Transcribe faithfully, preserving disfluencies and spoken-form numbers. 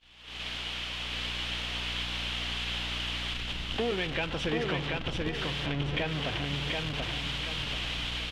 Uy, me encanta ese disco, me encanta ese disco, me encanta, me encanta.